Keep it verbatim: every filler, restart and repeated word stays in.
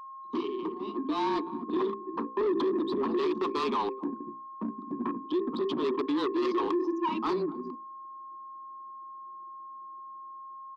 Back. Jacob's Take the bagel. Jacob's Take the beer bagel. I'm...